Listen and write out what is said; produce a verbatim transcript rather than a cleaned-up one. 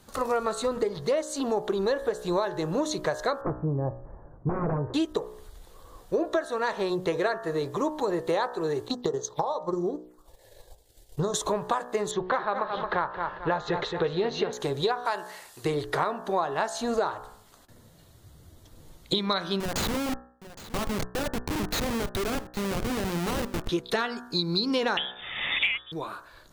Programación del décimo primer Festival de Músicas Campesinas Naranjito. Un personaje integrante del grupo de teatro de títeres Habru nos comparte en su caja mágica las experiencias que viajan del campo a la ciudad. Imaginación, natural de un animal vegetal y mineral.